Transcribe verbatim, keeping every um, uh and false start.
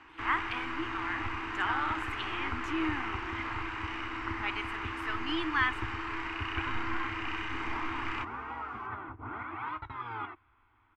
Yeah, and we are Dolls and June. I did something so mean last week.